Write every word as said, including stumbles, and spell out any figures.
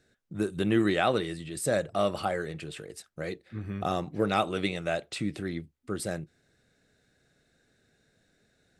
the, the new reality, as you just said, of higher interest rates, right? Mm-hmm. Um, we're not living in that two, three percent